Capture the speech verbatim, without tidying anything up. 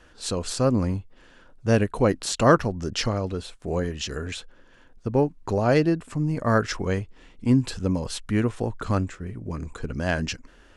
so suddenly that it quite startled the childish voyagers, the boat glided from the archway into the most beautiful country one could imagine.